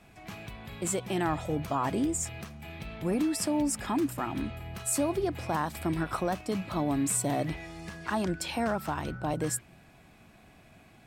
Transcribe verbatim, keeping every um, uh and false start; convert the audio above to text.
Is it in our whole bodies? Where do souls come from? Sylvia Plath, from her collected poems, said, "I am terrified by this